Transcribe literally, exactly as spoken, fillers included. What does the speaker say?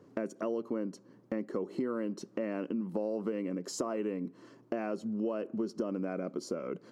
as eloquent and coherent and involving and exciting as what was done in that episode.